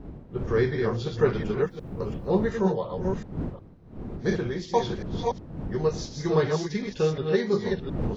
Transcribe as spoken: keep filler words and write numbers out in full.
The prey becomes a predator, but only for a while. Admittedly, it's positive. You must, you might still turn the tables on.